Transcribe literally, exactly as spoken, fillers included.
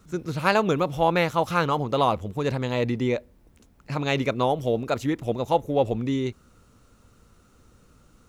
สุดท้ายแล้วเหมือนว่าพ่อแม่เข้าข้างน้องผมตลอดผมควรจะทำยังไงดีๆทำไงดีกับน้องผมกับชีวิตผมกับครอบครัวผมดี